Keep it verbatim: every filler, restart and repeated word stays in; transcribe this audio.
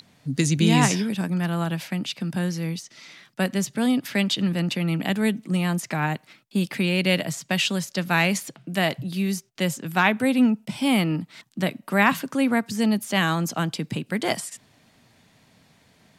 Busy bees. Yeah, you were talking about a lot of French composers. But this brilliant French inventor named Edward Leon Scott, he created a specialist device that used this vibrating pen that graphically represented sounds onto paper discs.